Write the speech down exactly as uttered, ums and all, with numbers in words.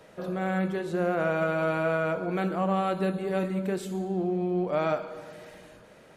ما جزاء من أراد بأهلك سوءا